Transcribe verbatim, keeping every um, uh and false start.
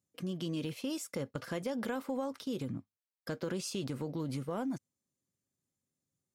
Княгиня Рифейская, подходя к графу Валкирину, который, сидя в углу дивана,